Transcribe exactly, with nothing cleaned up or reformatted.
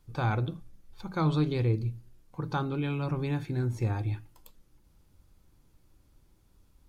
Tardo fa causa agli eredi, portandoli alla rovina finanziaria.